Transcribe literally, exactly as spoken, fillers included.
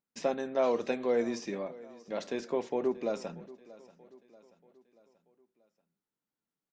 Izanen da aurtengo edizioa, Gasteizko Foru plazan.